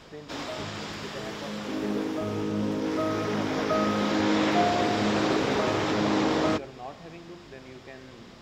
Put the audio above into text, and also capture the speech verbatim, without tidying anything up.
not having loop, then you can